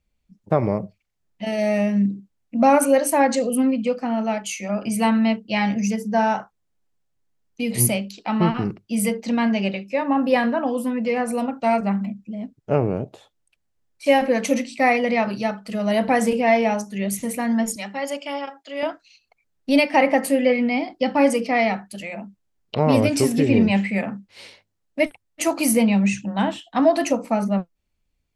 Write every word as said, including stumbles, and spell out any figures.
Tamam. Ee, Bazıları sadece uzun video kanalı açıyor. İzlenme yani ücreti daha yüksek Hı ama hı. izlettirmen de gerekiyor. Ama bir yandan o uzun videoyu hazırlamak daha zahmetli. Evet. Şey yapıyor, çocuk hikayeleri yap- yaptırıyorlar. Yapay zekaya yazdırıyor. Seslenmesini yapay zekaya yaptırıyor. Yine karikatürlerini yapay zekaya yaptırıyor. Aa, Bildiğin çok çizgi film ilginç. yapıyor. Ve çok izleniyormuş bunlar. Ama o da çok fazla.